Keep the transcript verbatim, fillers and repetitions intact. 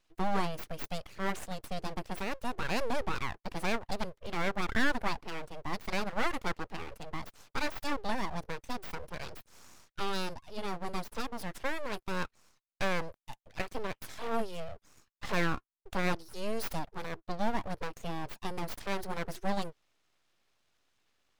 boys we think harshly to them because I did that. I knew better. Because I even, you know, I read all the great parenting books, and I even wrote a couple of parenting books, but I still blew it with my kids sometimes. And, you know, when those tables are turned like that, um, I cannot tell you how God used it when I blew it with my kids, and those times when I was really